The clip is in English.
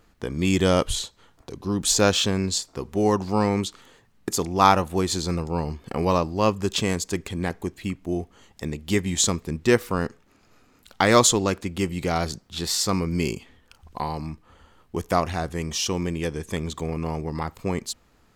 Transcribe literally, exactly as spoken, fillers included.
the meetups, the group sessions, the boardrooms. It's a lot of voices in the room. And while I love the chance to connect with people and to give you something different, I also like to give you guys just some of me um, without having so many other things going on where my points